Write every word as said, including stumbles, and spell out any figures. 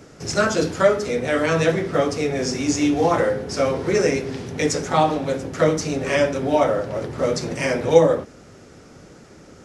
It's not just protein. Around every protein is E Z water. So really, it's a problem with the protein and the water, or the protein and or.